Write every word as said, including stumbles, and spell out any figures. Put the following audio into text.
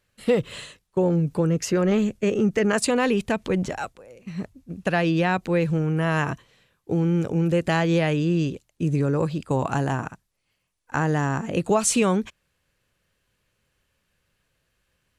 con conexiones eh, internacionalistas, pues ya pues traía pues una un, un detalle ahí ideológico a la, a la ecuación.